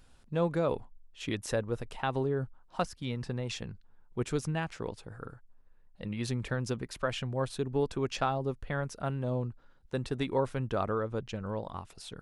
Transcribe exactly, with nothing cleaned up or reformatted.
"No go," she had said with a cavalier, husky intonation, which was natural to her, and using turns of expression more suitable to a child of parents unknown than to the orphaned daughter of a general officer.